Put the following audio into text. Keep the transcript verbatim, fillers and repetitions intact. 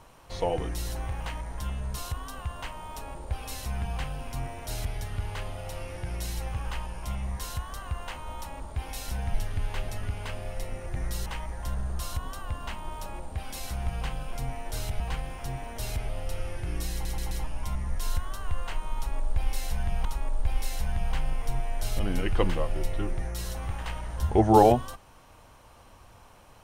solid. I mean, it comes out good too. Overall,